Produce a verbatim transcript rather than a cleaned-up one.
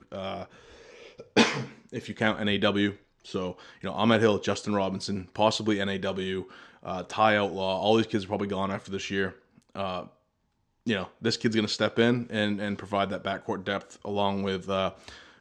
uh, if you count N A W. So, you know, Ahmed Hill, Justin Robinson, possibly N A W, uh, Ty Outlaw, all these kids are probably gone after this year. Uh, you know, this kid's going to step in and, and provide that backcourt depth along with uh,